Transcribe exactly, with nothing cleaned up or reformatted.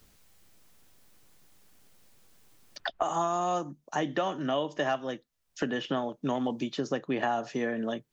Uh, I don't know if they have like traditional normal beaches like we have here in like